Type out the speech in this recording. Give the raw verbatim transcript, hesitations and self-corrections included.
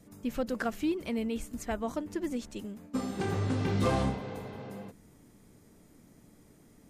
die Fotografien in den nächsten zwei Wochen zu besichtigen.